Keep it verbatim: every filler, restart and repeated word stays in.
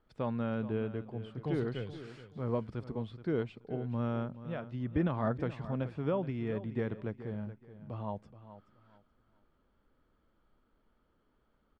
dan uh, de, de constructeurs, de constructeurs. Uh, wat betreft de constructeurs, om, uh, ja, die je binnenharkt als je gewoon even wel die, uh, die derde plek uh, behaalt.